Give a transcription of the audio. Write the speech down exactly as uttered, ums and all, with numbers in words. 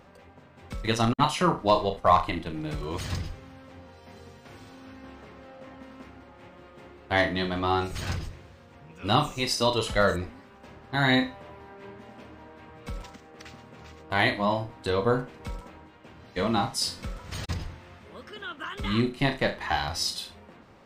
Because I'm not sure what will proc him to move. Alright, Numemon. Nope, he's still discarding. Alright. Alright, well, Dober. Go nuts. You can't get past.